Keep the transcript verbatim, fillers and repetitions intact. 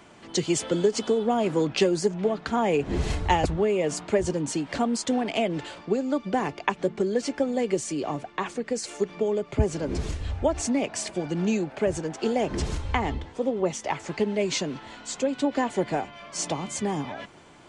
to his political rival Joseph Boakai. As Weah's presidency comes to an end, we'll look back at the political legacy of Africa's footballer president. What's next for the new president-elect and for the West African nation? Straight Talk Africa starts now.